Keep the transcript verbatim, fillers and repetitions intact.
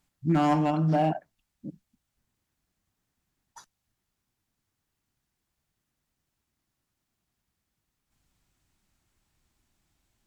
No, vabbè.